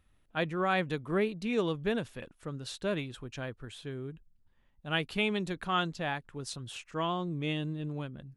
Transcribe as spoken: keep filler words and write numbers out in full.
I derived a great deal of benefit from the studies which I pursued, and I came into contact with some strong men and women